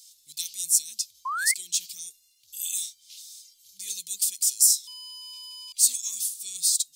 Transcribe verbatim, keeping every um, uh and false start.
With that being said, let's go and check out uh, the other bug fixes. So our first